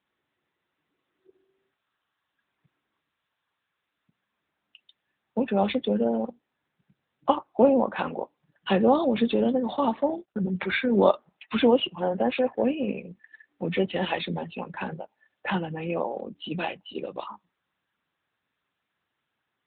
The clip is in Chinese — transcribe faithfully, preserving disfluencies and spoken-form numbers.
我主要是觉得，哦，火影我看过，海贼王我是觉得那个画风可能不是我不是我喜欢的，但是火影我之前还是蛮喜欢看的，看了能有几百集了吧。